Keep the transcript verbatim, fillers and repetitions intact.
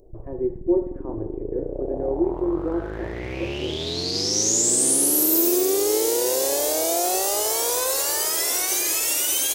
as a sports commentator for the Norwegian broadcast.